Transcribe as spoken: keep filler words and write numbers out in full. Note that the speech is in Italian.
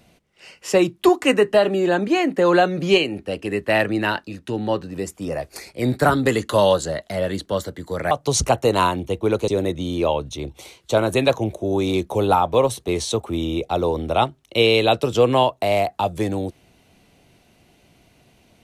Sei tu che determini l'ambiente o l'ambiente che determina il tuo modo di vestire? Entrambe le cose è la risposta più corretta. Fatto scatenante, quello che è l'azione di oggi. C'è un'azienda con cui collaboro spesso qui a Londra e l'altro giorno è avvenuto